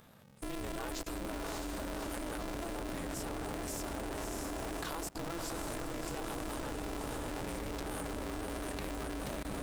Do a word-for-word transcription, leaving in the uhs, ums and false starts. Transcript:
खास करून